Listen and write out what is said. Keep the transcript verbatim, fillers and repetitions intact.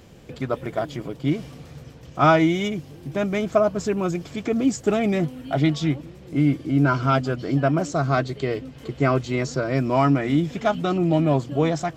aqui do aplicativo aqui. Aí, e também falar para essa irmãzinha que fica meio estranho, né? A gente ir, ir na rádio, ainda mais essa rádio que, é, que tem audiência enorme aí, ficar dando nome aos bois, essa